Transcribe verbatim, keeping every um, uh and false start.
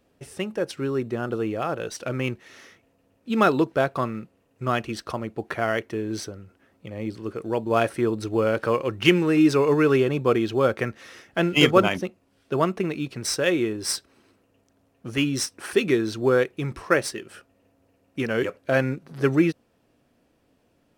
I think that's really down to the artist. I mean, you might look back on nineties comic book characters and, you know, you look at Rob Liefeld's work or, or Jim Lee's or, or really anybody's work. And, and the one thing, the one thing that you can say is these figures were impressive, you know, yep. and the reason